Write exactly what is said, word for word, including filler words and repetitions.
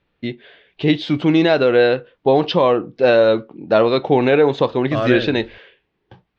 که هیچ ستونی نداره با اون چهار در واقع کورنر اون ساختمونی که آره. زیرشه نه